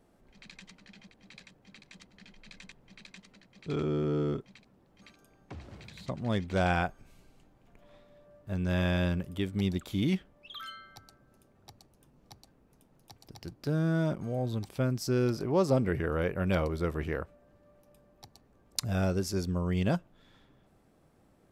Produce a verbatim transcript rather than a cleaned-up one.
Uh, something like that. And then give me the key. Da, da, da. Walls and fences. It was under here, right? Or no, it was over here. Uh, this is Marina.